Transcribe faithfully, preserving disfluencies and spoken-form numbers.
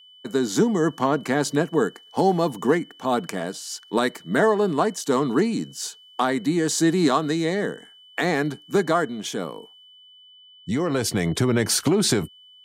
The Zoomer Podcast Network, home of great podcasts like Marilyn Lightstone Reads, Idea City on the Air, and The Garden Show. You're listening to an exclusive